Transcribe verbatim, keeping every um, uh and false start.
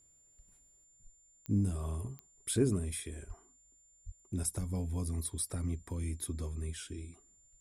No, przyznaj się — nastawał, wodząc ustami po jej cudownej szyi.